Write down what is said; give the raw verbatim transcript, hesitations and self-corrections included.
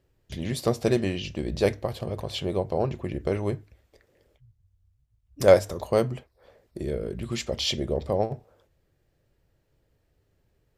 Je l'ai juste installé, mais je devais direct partir en vacances chez mes grands-parents, du coup j'ai pas joué. Ah ouais, c'était incroyable. Et euh, du coup je suis parti chez mes grands-parents.